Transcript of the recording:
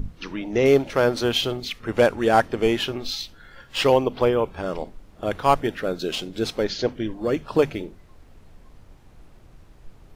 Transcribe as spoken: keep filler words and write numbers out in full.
rename transitions, prevent reactivations, show on the playout panel. Uh, copy a transition just by simply right-clicking